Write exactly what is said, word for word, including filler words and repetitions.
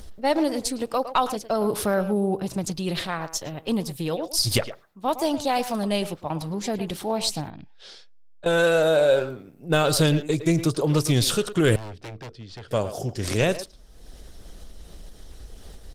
we hebben het natuurlijk ook altijd over hoe het met de dieren gaat uh, in het wild. Ja. Wat denk jij van de nevelpanter? Hoe zou die ervoor staan? Uh, nou, zijn, ik denk dat omdat hij een schutkleur heeft, denk dat hij zich wel goed redt.